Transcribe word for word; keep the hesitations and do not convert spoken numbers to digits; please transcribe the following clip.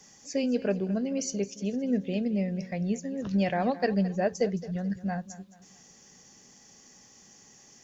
непродуманными селективными временными механизмами вне рамок Организации Объединенных Наций.